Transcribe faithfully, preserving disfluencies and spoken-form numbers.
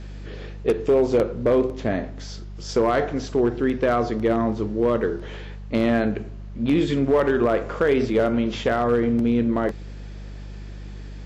it fills up both tanks. So I can store three thousand gallons of water, and using water like crazy, I mean showering me and my